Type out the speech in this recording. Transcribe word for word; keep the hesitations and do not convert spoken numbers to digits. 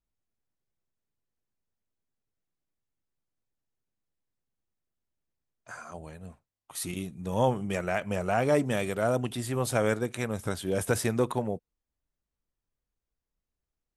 Ah, bueno. Sí, no, me halaga, me halaga y me agrada muchísimo saber de que nuestra ciudad está siendo como